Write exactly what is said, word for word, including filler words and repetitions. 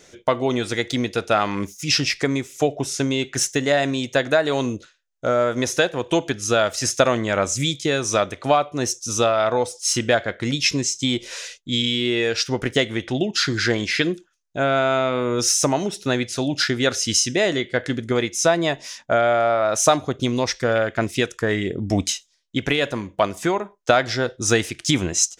погоню за какими-то там фишечками, фокусами, костылями и так далее. Он э, вместо этого топит за всестороннее развитие, за адекватность, за рост себя как личности. И чтобы притягивать лучших женщин, э, самому становиться лучшей версией себя, или, как любит говорить Саня, э, сам хоть немножко конфеткой будь. И при этом панфер также за эффективность.